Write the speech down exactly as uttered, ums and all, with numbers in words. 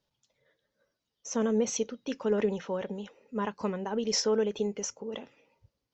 Sono ammessi tutti i colori uniformi, ma raccomandabili solo le tinte scure.